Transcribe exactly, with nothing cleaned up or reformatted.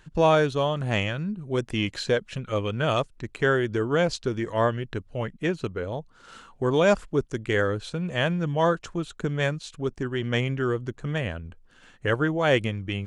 supplies on hand, with the exception of enough to carry the rest of the army to Point Isabel, were left with the garrison, and the march was commenced with the remainder of the command, every wagon being